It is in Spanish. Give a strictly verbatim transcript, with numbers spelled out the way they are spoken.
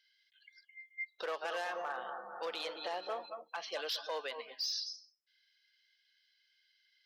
Programa orientado hacia los jóvenes.